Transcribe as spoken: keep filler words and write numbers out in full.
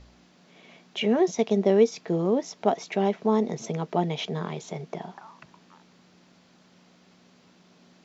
Jurong Secondary School Sports Drive one and Singapore National Eye Centre